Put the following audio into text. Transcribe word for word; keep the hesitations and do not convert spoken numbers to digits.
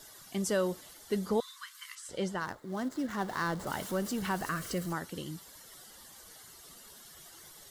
And so the goal with this is that once you have ads live, once you have active marketing,